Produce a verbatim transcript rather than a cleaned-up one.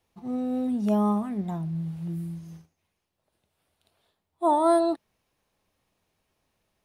gió lòng hoang